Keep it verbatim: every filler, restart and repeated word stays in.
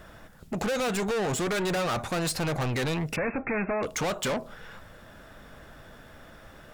뭐 그래가지고 소련이랑 아프가니스탄의 관계는 계속해서 좋았죠.